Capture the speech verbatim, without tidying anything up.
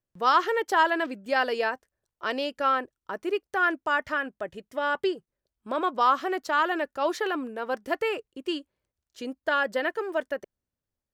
वाहनचालनविद्यालयात् अनेकान् अतिरिक्तान् पाठान् पठित्वा अपि मम वाहनचालनकौशलं न वर्धते इति चिन्ताजनकं वर्तते।